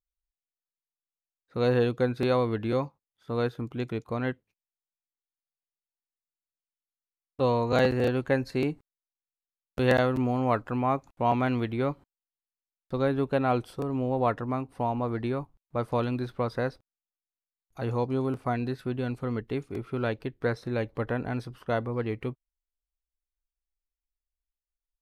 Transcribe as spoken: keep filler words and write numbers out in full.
So guys, here you can see our video. So guys, simply click on it. So guys, here you can see we have removed watermark from an video. So guys, you can also remove a watermark from a video by following this process. I hope you will find this video informative. If you like it, press the like button and subscribe our YouTube